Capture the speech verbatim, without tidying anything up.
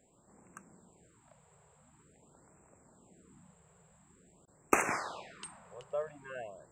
one thirty-nine.